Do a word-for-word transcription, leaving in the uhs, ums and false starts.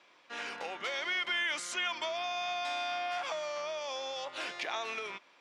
Oh baby, be a symbol. Can't lose.